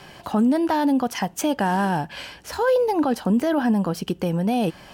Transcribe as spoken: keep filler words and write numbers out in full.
걷는다는 것 자체가 서 있는 걸 전제로 하는 것이기 때문에